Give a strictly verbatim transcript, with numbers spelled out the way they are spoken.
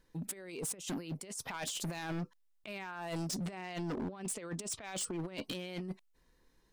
very efficiently dispatched them. And then once they were dispatched, we went in